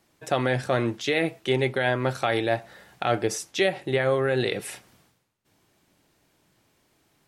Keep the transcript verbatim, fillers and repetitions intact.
Tá mé chun de ginogram a chaile agus de leabhar a libh.